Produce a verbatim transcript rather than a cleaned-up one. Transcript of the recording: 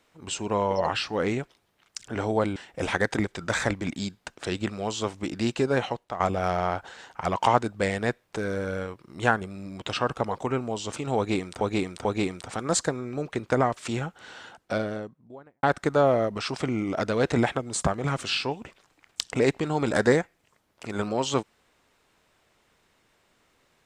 بصورة عشوائية، اللي هو ال- الحاجات اللي بتتدخل بالايد، فيجي الموظف بايديه كده يحط على على قاعدة بيانات آه، يعني متشاركة مع كل الموظفين، هو جه امتى، هو جه امتى، هو جه امتى. فالناس كان ممكن تلعب فيها. آه، وانا قاعد كده بشوف الادوات اللي احنا بنستعملها في الشغل، لقيت منهم الاداة اللي الموظف